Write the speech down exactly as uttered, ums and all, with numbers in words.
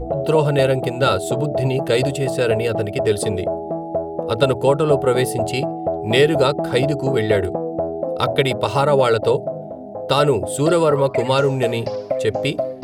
ద్రోహ నేరం కింద సుబుద్ధిని ఖైదు చేశారని అతనికి తెలిసింది. అతను కోటలో ప్రవేశించి నేరుగా ఖైదుకు వెళ్ళాడు. అక్కడి పహారా వాళ్లతో తాను శూరవర్మ కుమారుణ్ణని చెప్పి